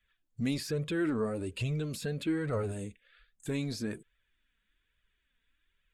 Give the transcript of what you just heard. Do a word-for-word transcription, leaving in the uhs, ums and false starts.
me-centered, or are they kingdom-centered? Are they things that